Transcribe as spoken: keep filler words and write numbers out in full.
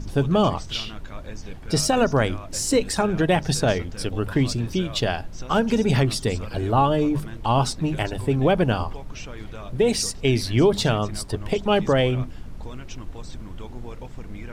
of March. To celebrate six hundred episodes of Recruiting Future, I'm going to be hosting a live Ask Me Anything webinar. This is your chance to pick my brain